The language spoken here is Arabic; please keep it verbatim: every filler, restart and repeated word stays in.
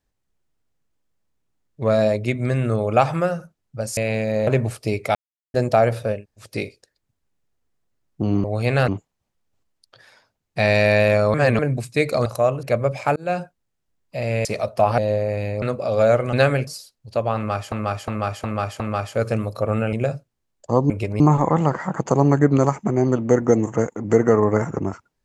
واجيب منه لحمه بس آه، علي بفتيك. انت عارف البفتيك. مم. وهنا مم. آه ونعمل بفتيك او خالص كباب حله. آه يقطعها آه ونبقى غيرنا نعمل. وطبعا مع شون مع شون مع شون مع شون مع شويه المكرونه الجميله طب الجميل. ما هقول لك حاجة، طالما جبنا لحمة نعمل برجر ورا- برجر ورايح دماغ.